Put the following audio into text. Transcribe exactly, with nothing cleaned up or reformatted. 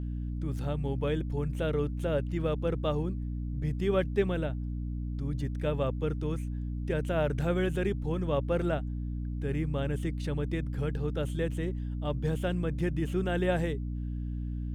तुझा मोबाईल फोनचा रोजचा अतिवापर पाहून भीती वाटते मला. तू जितका वापरतोस त्याचा अर्धा वेळ जरी फोन वापरला, तरी मानसिक क्षमतेत घट होत असल्याचे अभ्यासांमध्ये दिसून आले आहे.